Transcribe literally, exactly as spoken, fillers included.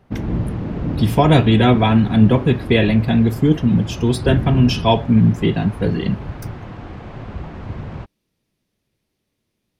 Die Vorderräder waren an Doppelquerlenkern geführt und mit Stoßdämpfern und Schraubfedern versehen.